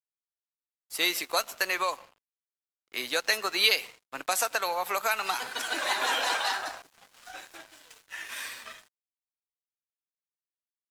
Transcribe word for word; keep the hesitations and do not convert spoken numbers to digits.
Sí, sí, ¿cuánto tenés vos? Y yo tengo diez. Bueno, pásatelo, voy a aflojar nomás.